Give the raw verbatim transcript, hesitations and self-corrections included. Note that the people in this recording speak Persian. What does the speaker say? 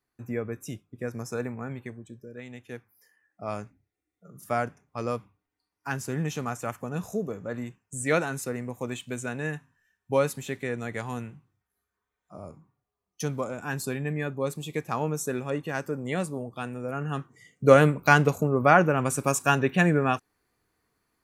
دیابتی. یکی از مسائل مهمی که وجود داره اینه که فرد حالا انسولینش رو مصرف کنه خوبه، ولی زیاد انسولین به خودش بزنه باعث میشه که ناگهان چون با انسولین میاد باعث میشه که تمام سلول هایی که حتی نیاز به اون قند دارن هم دائم قند خون رو بردارن و سپس قند کمی به مغز